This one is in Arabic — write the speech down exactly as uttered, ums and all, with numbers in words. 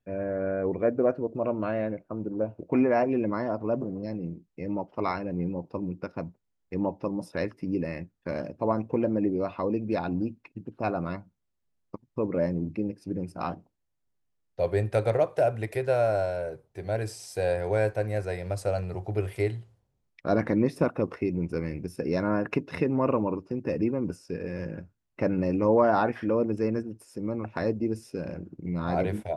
آه ولغايه دلوقتي بتمرن معاه يعني الحمد لله. وكل العيال اللي معايا اغلبهم يعني يا اما ابطال عالم، يا اما ابطال منتخب، يا اما ابطال مصر، عيال تقيله يعني. فطبعا كل ما اللي بيبقى حواليك بيعليك انت بتعلى معاه، خبره يعني، بتجين اكسبيرينس عالي. طب انت جربت قبل كده تمارس هواية تانية زي مثلا ركوب الخيل؟ انا كان نفسي اركب خيل من زمان، بس يعني انا ركبت خيل مره مرتين تقريبا، بس آه كان اللي هو عارف اللي هو اللي زي نزلة السمان والحاجات دي، بس آه ما عجبنيش. عارفها